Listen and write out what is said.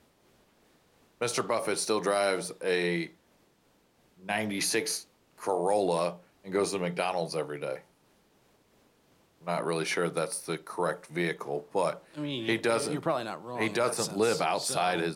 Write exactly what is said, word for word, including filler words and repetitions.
Mister Buffett still drives a ninety-six Corolla and goes to McDonald's every day. Not really sure that's the correct vehicle, but I mean, he doesn't. You're probably not wrong. He doesn't live outside so. his